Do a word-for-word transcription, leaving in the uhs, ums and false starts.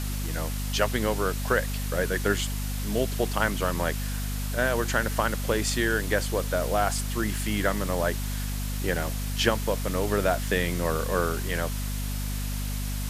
you know, jumping over a creek, right? Like there's multiple times where I'm like, eh, we're trying to find a place here, and guess what? That last three feet, I'm gonna like, you know, jump up and over that thing, or, or you know,